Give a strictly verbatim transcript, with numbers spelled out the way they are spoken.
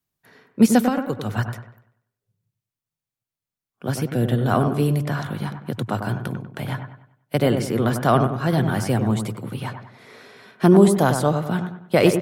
Missä farkut ovat? Lasipöydällä on viinitahroja ja tupakantumppeja. Edellisillasta on hajanaisia muistikuvia. Hän muistaa sohvan ja